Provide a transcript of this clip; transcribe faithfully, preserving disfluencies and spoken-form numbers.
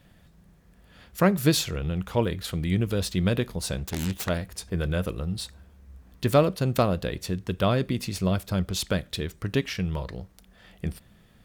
Frank Visseren and colleagues from the University Medical Center Utrecht in the Netherlands developed and validated the Diabetes Lifetime Perspective prediction model. In